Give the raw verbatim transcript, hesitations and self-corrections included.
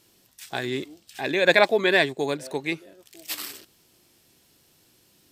Aí, ali é daquela comer, né? O coco ali, esse coquinho.